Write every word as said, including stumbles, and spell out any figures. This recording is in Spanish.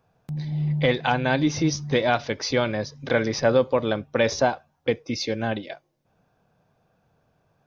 El análisis de afecciones realizado por la empresa peticionaria.